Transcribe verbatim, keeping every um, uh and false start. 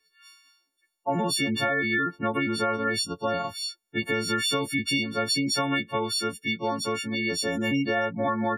Almost the entire year, nobody was out of the race for the playoffs. Because there's so few teams. I've seen so many posts of people on social media saying they need to add more and more